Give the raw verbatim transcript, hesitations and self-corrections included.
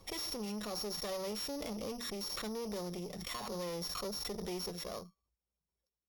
Histamine causes dilation and increased permeability of capillaries close to the basophil.